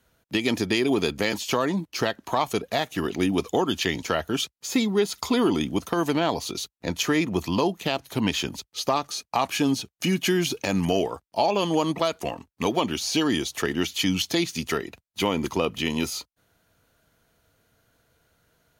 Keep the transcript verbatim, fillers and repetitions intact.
Dig into data with advanced charting, track profit accurately with order chain trackers, see risk clearly with curve analysis, and trade with low-capped commissions, stocks, options, futures, and more, all on one platform. No wonder serious traders choose Tasty Trade. Join the club, genius.